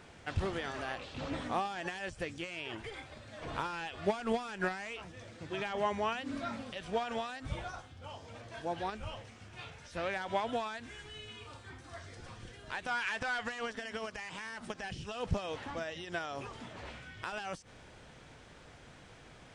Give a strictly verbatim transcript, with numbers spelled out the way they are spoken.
Improving on that. Oh, and that is the game. Uh, one one, right? We got one one. It's one one. one one. So we got one one. I thought I thought Ray was gonna go with that half with that slow poke, but you know, I let